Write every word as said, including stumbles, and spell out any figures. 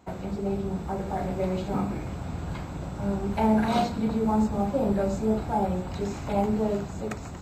into making our department very strong. Um, and I ask you to do one small thing, go see a play, just spend the six